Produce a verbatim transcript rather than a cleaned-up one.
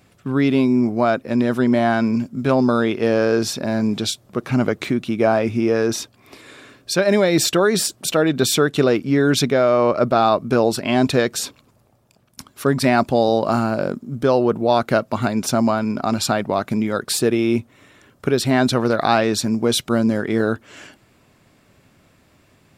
reading what an everyman Bill Murray is and just what kind of a kooky guy he is. So anyway, stories started to circulate years ago about Bill's antics. For example, uh, Bill would walk up behind someone on a sidewalk in New York City, put his hands over their eyes and whisper in their ear,